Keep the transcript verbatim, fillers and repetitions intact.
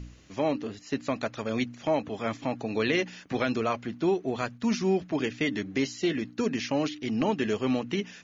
Vendre sept cent quatre-vingt-huit francs pour un franc congolais, pour un dollar plutôt, aura toujours pour effet de baisser le taux de change et non de le remonter